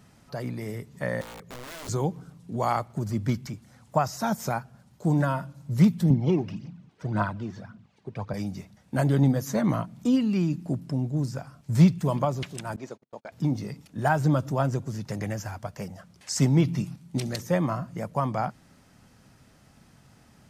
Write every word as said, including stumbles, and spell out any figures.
ile uwezo eh, wa kudhibiti. Kwa sasa kuna vitu nyingi tunaagiza kutoka nje, na ndio nimesema ili kupunguza vitu ambazo tunaagiza kutoka nje lazima tuanze kuzitengeneza hapa Kenya. Simiti nimesema ya kwamba